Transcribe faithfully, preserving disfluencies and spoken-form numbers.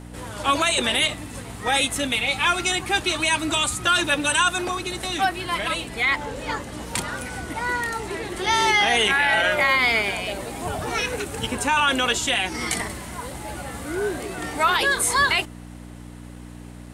Oh, wait a minute. Wait a minute. How are we going to cook it? We haven't got a stove, we haven't got an oven. What are we going to do? What have you like? Ready? Yeah. There you go. Okay. You can tell I'm not a chef. Right.